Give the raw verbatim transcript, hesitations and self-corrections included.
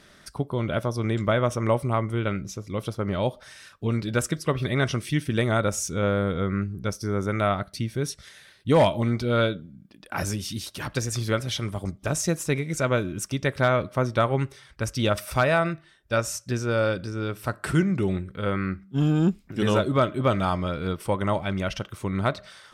gucke und einfach so nebenbei was am Laufen haben will, dann ist das, läuft das bei mir auch. Und das gibt's, glaube ich, in England schon viel, viel länger, dass, äh, dass dieser Sender aktiv ist. Ja, und äh, also ich, ich habe das jetzt nicht so ganz verstanden, warum das jetzt der Gag ist, aber es geht ja klar quasi darum, dass die ja feiern, dass diese, diese Verkündung ähm, mhm, genau. dieser Über- Übernahme äh, vor genau einem Jahr stattgefunden hat.